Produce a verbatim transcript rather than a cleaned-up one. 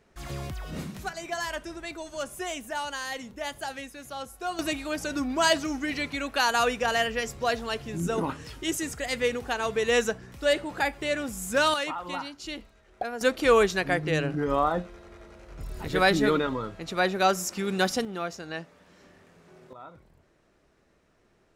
Fala aí galera, tudo bem com vocês? É o Naari. Dessa vez, pessoal, estamos aqui começando mais um vídeo aqui no canal. E galera, já explode um likezão Nossa. E se inscreve aí no canal, beleza? Tô aí com o carteirozão aí, Fala. Porque a gente vai fazer o que hoje na carteira? Nossa. A gente, vai jogar, né, mano? A gente vai jogar os skills nossa, nossa, né? Claro.